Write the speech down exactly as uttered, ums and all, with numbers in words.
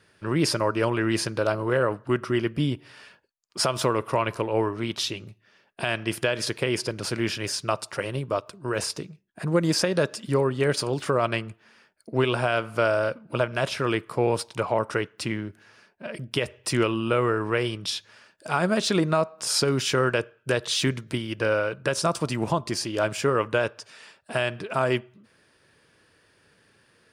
reason, or the only reason that I'm aware of, would really be some sort of chronicle overreaching. And if that is the case, then the solution is not training, but resting. And when you say that your years of ultra running will have uh, will have naturally caused the heart rate to uh, get to a lower range, I'm actually not so sure that that should be the, that's not what you want to see. I'm sure of that. And I,